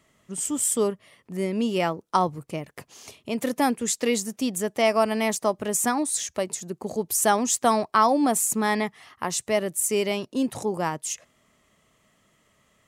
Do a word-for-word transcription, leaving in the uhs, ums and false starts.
o sucessor de Miguel Albuquerque. Entretanto, os três detidos até agora nesta operação, suspeitos de corrupção, estão há uma semana à espera de serem interrogados.